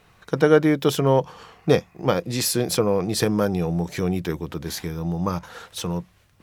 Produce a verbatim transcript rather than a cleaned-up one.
片側で言うとそのね、まあ、実質そのにせんまんにんを目標にということですけれども、まあ、その